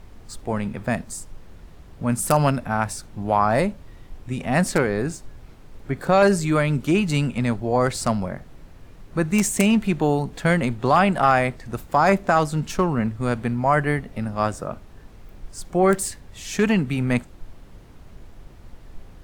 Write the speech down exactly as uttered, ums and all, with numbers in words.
sporting events. When someone asks why, the answer is because you are engaging in a war somewhere. But these same people turn a blind eye to the five thousand children who have been martyred in Gaza. Sports shouldn't be mixed